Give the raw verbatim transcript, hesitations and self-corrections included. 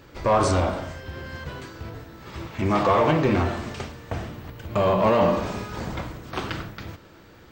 Պարզ է։ Հիմա կարող ենք գնալ։ Արամ։